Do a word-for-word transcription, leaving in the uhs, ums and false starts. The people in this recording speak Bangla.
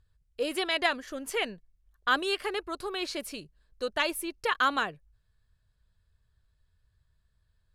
এই যে ম্যাডাম শুনছেন, আমি এখানে প্রথমে এসেছি, তো তাই সিটটা আমার।